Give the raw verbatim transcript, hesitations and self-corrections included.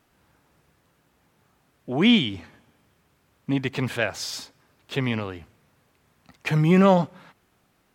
We need to confess communally. Communal